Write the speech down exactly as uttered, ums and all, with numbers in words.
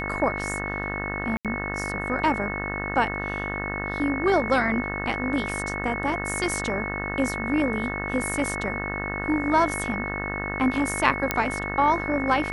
course, and so forever, but he will learn, at least, that that sister is really his sister, who loves him and has sacrificed all her life